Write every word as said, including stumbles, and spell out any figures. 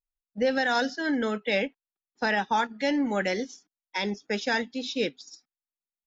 They were also noted for hot gun models and specialty shapes.